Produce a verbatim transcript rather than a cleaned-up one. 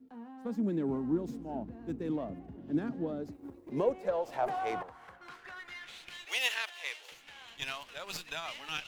especially when they were real small, that they loved. And that was, motels have cable. We didn't have cable. You know, that was a doubt. We're not